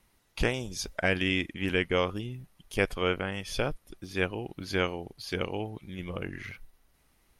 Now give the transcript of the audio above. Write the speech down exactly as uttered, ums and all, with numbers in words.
quinze allée Villegory, quatre-vingt-sept, zéro zéro zéro, Limoges